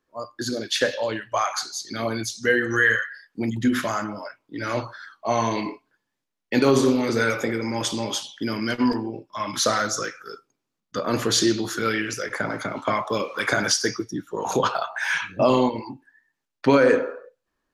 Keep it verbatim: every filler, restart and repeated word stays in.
is going to check all your boxes, you know, and it's very rare when you do find one, you know. Um, and those are the ones that I think are the most, most, you know, memorable, um, besides like the, the unforeseeable failures that kind of kind of pop up, that kind of stick with you for a while. Mm-hmm. Um, but